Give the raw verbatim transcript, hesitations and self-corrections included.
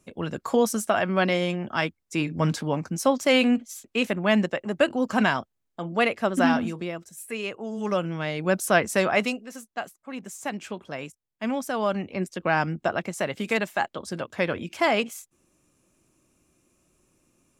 all of the courses that I'm running. I do one-to-one consulting, even when the book, the book will come out. And when it comes mm-hmm. out, you'll be able to see it all on my website. So I think this is that's probably the central place. I'm also on Instagram, but like I said, if you go to fat doctor dot co dot uk,